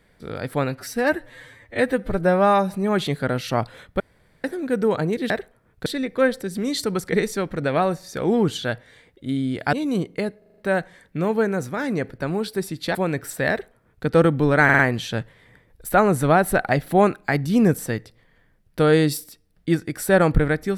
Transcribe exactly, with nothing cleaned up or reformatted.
iPhone икс ар, это продавалось не очень хорошо. В этом году они решили кое-что изменить, чтобы, скорее всего, продавалось все лучше. И это новое название, потому что сейчас iPhone икс ар, который был раньше, стал называться iPhone одиннадцать. То есть из икс ар он превратился